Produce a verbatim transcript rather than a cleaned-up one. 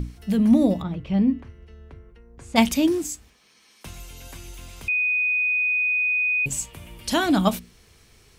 the More icon, Settings, turn off